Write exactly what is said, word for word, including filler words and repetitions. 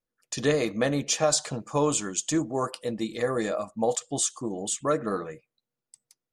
Today, many chess composers do work in the area of multiple schools regularly.